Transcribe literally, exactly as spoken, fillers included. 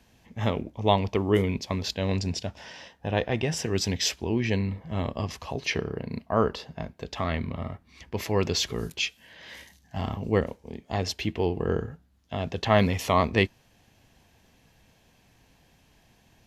uh, along with the runes on the stones and stuff, that I, I guess there was an explosion uh, of culture and art at the time uh, before the Scourge, uh, where as people were, uh, at the time they thought they